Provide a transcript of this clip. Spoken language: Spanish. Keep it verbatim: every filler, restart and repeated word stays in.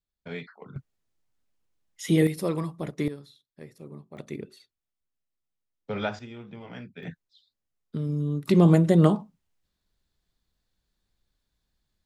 de béisbol. Sí, he visto algunos partidos. He visto algunos partidos. Pero la sigue últimamente. Mm, últimamente no.